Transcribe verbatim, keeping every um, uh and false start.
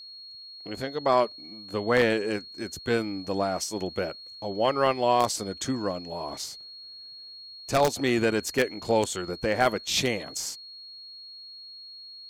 we think about the way it, it's been the last little bit, a one-run loss and a two-run loss tells me that it's getting closer, that they have a chance.